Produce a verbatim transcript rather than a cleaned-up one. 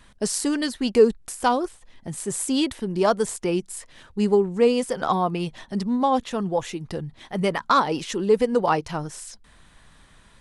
As soon as we go south and secede from the other states, we will raise an army and march on Washington, and then I shall live in the White House."